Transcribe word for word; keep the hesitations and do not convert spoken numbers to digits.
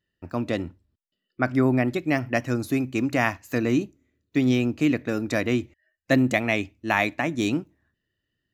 công trình. Mặc dù ngành chức năng đã thường xuyên kiểm tra, xử lý, tuy nhiên khi lực lượng rời đi, tình trạng này lại tái diễn.